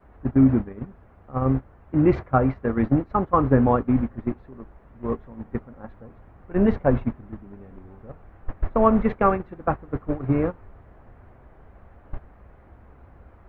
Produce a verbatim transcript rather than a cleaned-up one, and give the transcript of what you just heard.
to do them in. Um, in this case, there isn't. Sometimes there might be because it sort of works on different aspects. But in this case, you can do them in any order. So I'm just going to the back of the court here.